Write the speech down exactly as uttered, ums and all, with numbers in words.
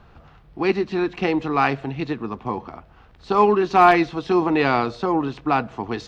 Waited till it came to life and hit it with a poker. Sold his eyes for souvenirs, sold his blood for whiskey.